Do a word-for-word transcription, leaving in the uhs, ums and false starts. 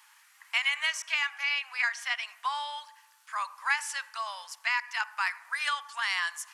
And in this campaign, we are setting bold, progressive goals backed up by real plans